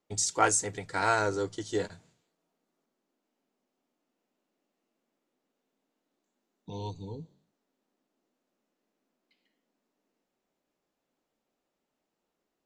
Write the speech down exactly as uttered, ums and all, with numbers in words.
Gente quase sempre em casa, o que que é? Uhum.